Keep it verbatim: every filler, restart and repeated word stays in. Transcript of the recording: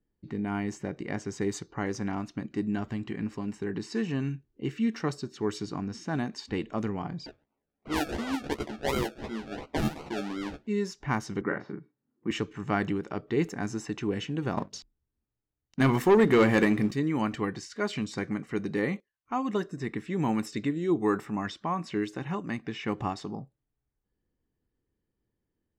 denies that the S S A's surprise announcement did nothing to influence their decision, a few trusted sources on the Senate state otherwise. Is passive-aggressive. We shall provide you with updates as the situation develops. Now, before we go ahead and continue on to our discussion segment for the day, I would like to take a few moments to give you a word from our sponsors that help make this show possible.